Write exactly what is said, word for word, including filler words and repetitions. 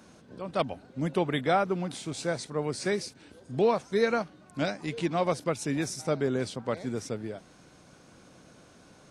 Então tá bom. Muito obrigado, muito sucesso para vocês. Boa feira, né? E que novas parcerias se estabeleçam a partir dessa viagem.